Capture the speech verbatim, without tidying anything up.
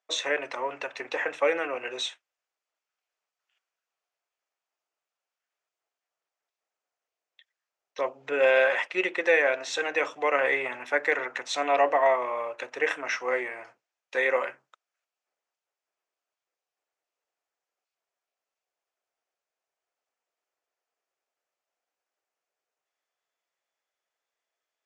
خلاص هانت اهو. انت بتمتحن فاينل ولا لسه؟ طب آه، احكي لي كده، يعني السنة دي اخبارها ايه؟ انا فاكر كانت سنة رابعة كانت رخمة شوية يعني. انت ايه رأيك؟